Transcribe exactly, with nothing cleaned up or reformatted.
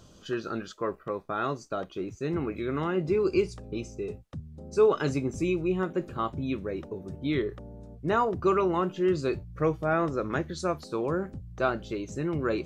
underscore profiles.json. What you're gonna want to do is paste it. So as you can see, we have the copy right over here. Now go to launchers at profiles at Microsoft Store.json right